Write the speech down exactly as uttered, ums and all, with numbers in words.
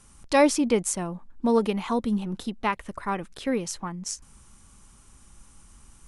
Darcy did so, Mulligan helping him keep back the crowd of curious ones.